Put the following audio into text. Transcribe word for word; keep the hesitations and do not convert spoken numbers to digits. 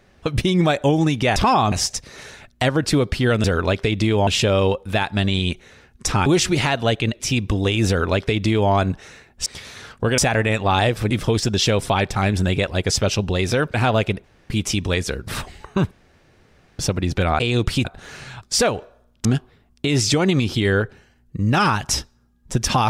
being my only guest Tom ever to appear on the like they do on the show that many times. I wish we had like an T Blazer like they do on we're gonna Saturday Night Live when you've hosted the show five times and they get like a special blazer. I have like an P T Blazer. Somebody's been on A O P. So is joining me here not to talk